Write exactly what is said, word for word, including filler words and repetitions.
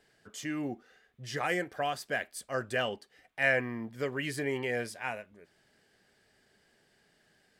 two giant prospects are dealt, and the reasoning is uh,